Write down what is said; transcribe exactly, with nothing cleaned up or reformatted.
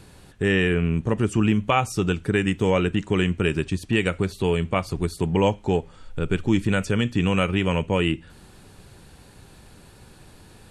eh, proprio sull'impasse del credito alle piccole imprese. Ci spiega questo impasse, questo blocco eh, per cui i finanziamenti non arrivano poi